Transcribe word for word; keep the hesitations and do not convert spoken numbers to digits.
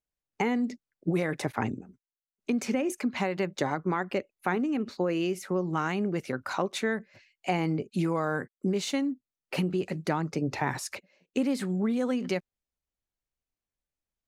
and where to find them. In today's competitive job market, finding employees who align with your culture and your mission can be a daunting task. It is really difficult